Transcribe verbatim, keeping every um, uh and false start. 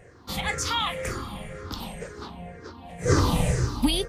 Attack! We